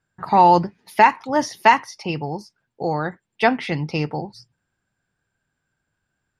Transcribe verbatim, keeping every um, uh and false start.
are called factless fact tables or junction tables.